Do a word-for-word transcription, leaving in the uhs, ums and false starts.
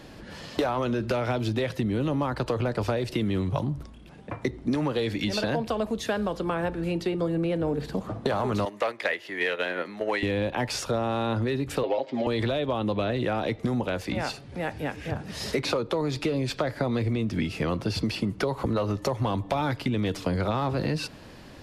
Ja, maar daar hebben ze dertien miljoen. Dan maak er toch lekker vijftien miljoen van. Ik noem maar even iets. Ja, maar er komt al een goed zwembad, maar hebben we geen twee miljoen meer nodig, toch? Ja, maar dan, dan krijg je weer een mooie extra, weet ik veel wat, een mooie glijbaan erbij. Ja, ik noem maar even iets. Ja, ja, ja, ja. Ik zou toch eens een keer in gesprek gaan met gemeente Wijchen. Want het is misschien toch, omdat het toch maar een paar kilometer van Graven is.